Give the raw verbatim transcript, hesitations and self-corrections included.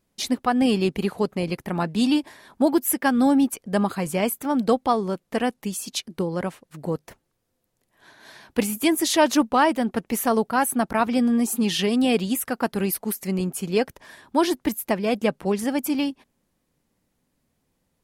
панелей и переход на электромобили могут сэкономить домохозяйствам до полутора тысяч долларов в год. Президент США Джо Байден подписал указ, направленный на снижение риска, который искусственный интеллект может представлять для пользователей,